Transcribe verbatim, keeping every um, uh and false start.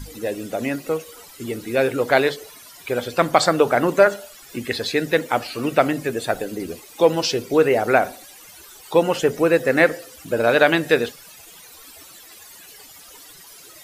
y de ayuntamientos y entidades locales que las están pasando canutas y que se sienten absolutamente desatendidos. ¿Cómo se puede hablar? ¿Cómo se puede tener verdaderamente después